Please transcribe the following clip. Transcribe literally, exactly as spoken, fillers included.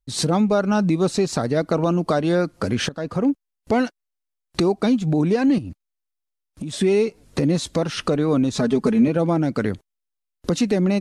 વિશ્રામવારના દિવસે સાજા કરવાનું કાર્ય કરી શકાય ખરું? પણ તેઓ કંઈ જ બોલ્યા નહીં. ઈસુએ તેને સ્પર્શ કર્યો અને સાજો કરીને રવાના કર્યો. પછી તેમણે